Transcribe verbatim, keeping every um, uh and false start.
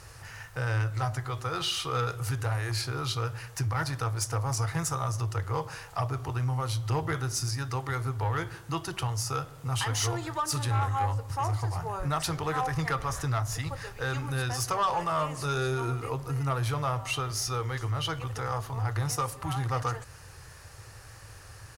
E, dlatego też e, wydaje się, że tym bardziej ta wystawa zachęca nas do tego, aby podejmować dobre decyzje, dobre wybory dotyczące naszego sure codziennego zachowania. Na czym polega technika plastynacji? E, została ona e, wynaleziona przez mojego męża, Günthera von Hagensa, w późnych latach